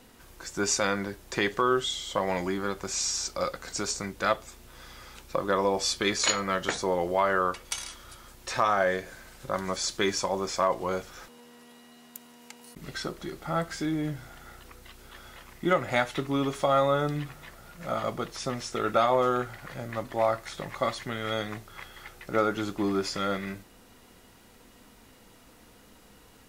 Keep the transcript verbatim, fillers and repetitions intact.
because this end tapers, so I want to leave it at this uh, consistent depth. So I've got a little spacer in there, just a little wire tie that I'm going to space all this out with. Mix up the epoxy. You don't have to glue the file in, uh, but since they're a dollar and the blocks don't cost me anything, I'd rather just glue this in.